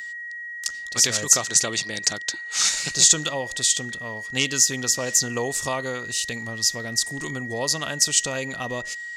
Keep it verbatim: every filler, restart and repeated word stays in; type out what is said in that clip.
Und der Flughafen ist, glaube ich, mehr intakt. Das stimmt auch, das stimmt auch. Nee, deswegen, das war jetzt eine Low-Frage. Ich denke mal, das war ganz gut, um in Warzone einzusteigen, aber